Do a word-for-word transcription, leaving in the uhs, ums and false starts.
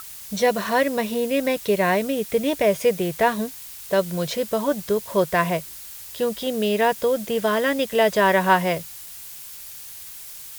जब हर महीने मैं किराए में इतने पैसे देता हूँ तब मुझे बहुत दुख होता है, क्योंकि मेरा तो दिवाला निकला जा रहा है।